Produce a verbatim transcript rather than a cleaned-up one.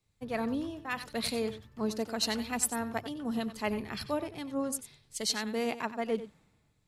گرامی وقت بخیر، مژده کاشانی هستم و این مهمترین اخبار امروز سه‌شنبه اول